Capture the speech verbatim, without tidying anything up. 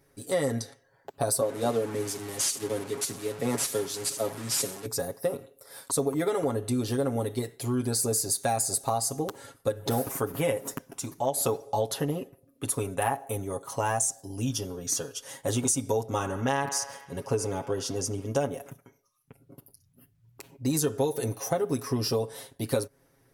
the end, past all the other amazingness, you're going to get to the advanced versions of the same exact thing. So what you're going to want to do is you're going to want to get through this list as fast as possible, but don't forget to also alternate between that and your class Legion research. As you can see, both mine are maxed, and the cleansing operation isn't even done yet. These are both incredibly crucial because